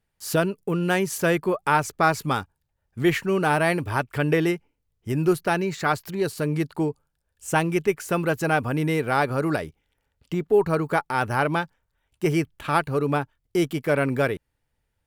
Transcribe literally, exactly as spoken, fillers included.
सन् उन्नाइस सयको आसपासमा विष्णु नारायण भातखन्डेले हिन्दुस्तानी शास्त्रीय सङ्गीतको साङ्गीतिक संरचना भनिने रागहरूलाई टिपोटहरूका आधारमा केही थाटहरूमा एकीकरण गरे।